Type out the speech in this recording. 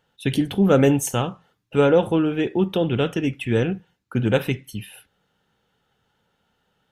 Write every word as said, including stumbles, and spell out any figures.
Ce qu'il trouve à Mensa peut alors relever autant de l'intellectuel que de l'affectif.